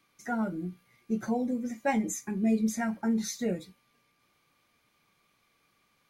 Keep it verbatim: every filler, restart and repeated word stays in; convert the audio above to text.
garden, he called over the fence and made himself understood.